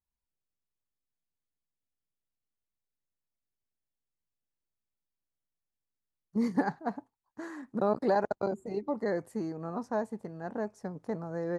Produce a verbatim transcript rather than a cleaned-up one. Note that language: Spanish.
No, claro, sí, porque si uno no sabe si tiene una reacción que no debe